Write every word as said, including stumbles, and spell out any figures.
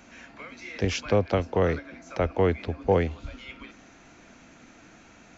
ты что такой такой тупой